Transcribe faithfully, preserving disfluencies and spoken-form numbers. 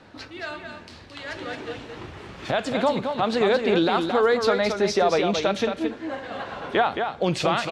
Herzlich willkommen. Haben Sie gehört, die Love Parade soll nächstes Jahr bei Ihnen stattfinden? Ja, und zwar